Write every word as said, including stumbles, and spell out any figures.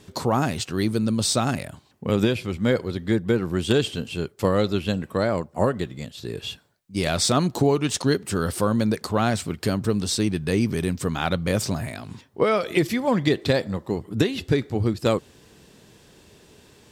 Christ or even the Messiah. Well, this was met with a good bit of resistance for others in the crowd argued against this. Yeah, some quoted Scripture affirming that Christ would come from the seed of David and from out of Bethlehem. Well, if you want to get technical, these people who thought